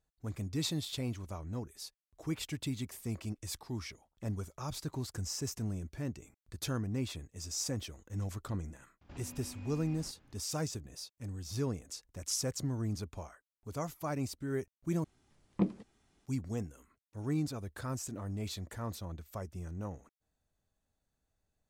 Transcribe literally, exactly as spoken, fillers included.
When conditions change without notice, quick strategic thinking is crucial. And with obstacles consistently impending, determination is essential in overcoming them. It's this willingness, decisiveness, and resilience that sets Marines apart. With our fighting spirit, we don't... we win them. Marines are the constant our nation counts on to fight the unknown.